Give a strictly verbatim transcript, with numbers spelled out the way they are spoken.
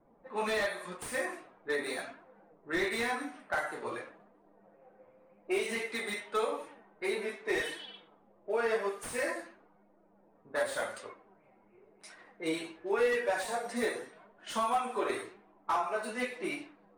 কোন একক হচ্ছে রেডিয়ান। রেডিয়ান কাকে বলে? এই যে একটি বৃত্ত, এই বৃত্তের ওএ হচ্ছে ব্যাসার্ধ। এই ওএ ব্যাসার্ধের সমান করে আমরা যদি একটি